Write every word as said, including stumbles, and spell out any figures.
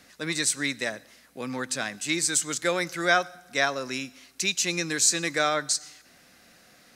Let me just read that one more time. Jesus was going throughout Galilee, teaching in their synagogues,